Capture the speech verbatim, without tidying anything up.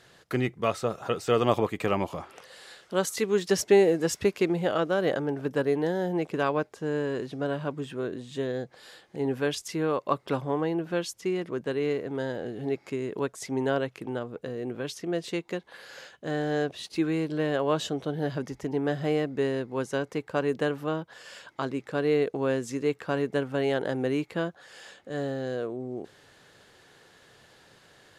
کنیک باسا سردنا خبکی کرام خو راستی بوج دست دست که میه آداره امن ودارینه هنی که دعوت جمرها بوج ج یونیورسیتی اوکلاهوما یونیورسیتی وداری ما هنی که وقت سیمیناره که ناو یونیورسیتی ما شکر بشتیوی لواشنطن هنا هفدیتنی ما هیا به وزارت کاری دروا علی کاری وزیر کاری دروایان امریکا و